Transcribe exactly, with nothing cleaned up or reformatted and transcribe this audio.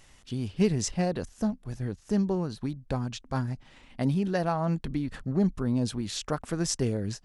She hit his head a thump with her thimble as we dodged by, and he let on to be whimpering as we struck for the stairs.